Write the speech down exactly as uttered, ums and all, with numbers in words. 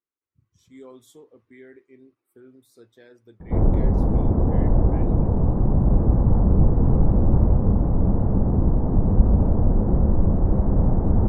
She also appeared in films such as "The Great Gatsby" and "Rallyman".